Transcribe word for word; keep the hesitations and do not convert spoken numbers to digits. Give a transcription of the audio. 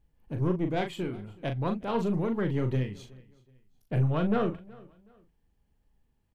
And we'll be back soon at one thousand one Radio Days. And one note,